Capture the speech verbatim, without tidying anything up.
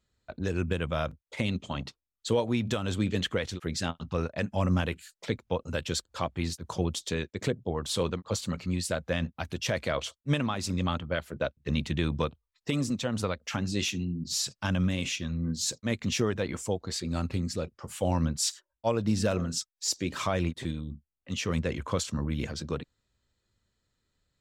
little bit of a pain point. So what we've done is we've integrated, for example, an automatic click button that just copies the code to the clipboard. So the customer can use that then at the checkout, minimizing the amount of effort that they need to do. But things in terms of like transitions, animations, making sure that you're focusing on things like performance, all of these elements speak highly to ensuring that your customer really has a good